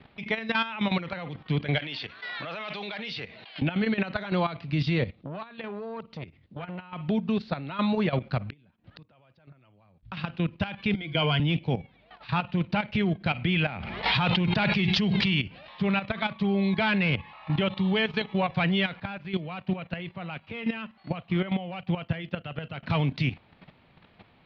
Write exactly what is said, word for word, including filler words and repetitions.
Kenya ama mnataka kututenganishe? Mnasema tuunganishe? Na mimi nataka niwahakikishie wale wote wanaabudu sanamu ya ukabila, tutawachana na wao. Hatutaki migawanyiko, hatutaki ukabila, hatutaki chuki. Tunataka tuungane ndio tuweze kuwafanyia kazi watu wa taifa la Kenya, wakiwemo watu wa Taita Taveta County.